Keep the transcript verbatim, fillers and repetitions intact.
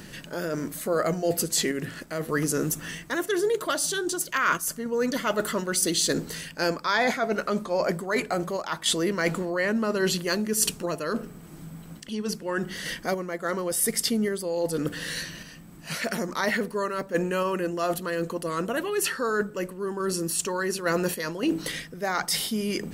um, for a multitude of reasons. And if there's any question, just ask. Be willing to have a conversation. Um, I have an uncle, a great uncle, actually, my grandmother's youngest brother. He was born uh, when my grandma was sixteen years old, and Um, I have grown up and known and loved my Uncle Don, but I've always heard like rumors and stories around the family that he